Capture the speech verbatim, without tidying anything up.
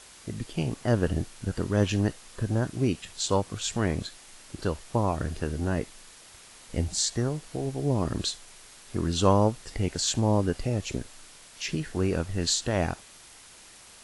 It became evident that the regiment could not reach Sulphur Springs until far into the night, and, still full of alarms, he resolved to take a small detachment, chiefly of his staff,